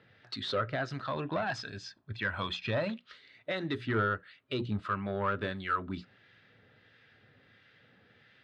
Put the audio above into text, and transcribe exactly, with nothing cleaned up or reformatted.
to Sarcasm-Colored Glasses with your host, Jay. And if you're aching for more than your week